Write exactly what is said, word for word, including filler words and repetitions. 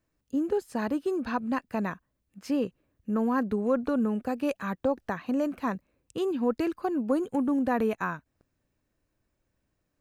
ᱤᱧ ᱫᱚ ᱥᱟᱹᱨᱤᱜᱮᱧ ᱵᱷᱟᱵᱽᱱᱟᱜ ᱠᱟᱱᱟ ᱡᱮ ᱱᱚᱶᱟ ᱫᱩᱣᱟᱹᱨ ᱫᱚ ᱱᱚᱝᱠᱟ ᱜᱮ ᱟᱴᱚᱠ ᱛᱟᱦᱮᱸ ᱞᱮᱱᱠᱷᱟᱱ ᱤᱧ ᱦᱳᱴᱮᱞ ᱠᱷᱚᱱ ᱵᱟᱹᱧ ᱩᱰᱩᱠ ᱫᱟᱲᱮᱭᱟᱜᱼᱟ ᱾